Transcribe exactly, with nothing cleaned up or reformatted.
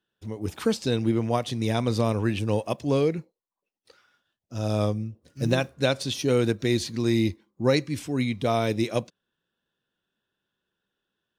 with Kristen, we've been watching the Amazon original Upload. Um, and mm-hmm. that, that's a show that basically right before you die, they up